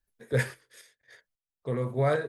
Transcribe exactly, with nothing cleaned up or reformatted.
Con lo cual,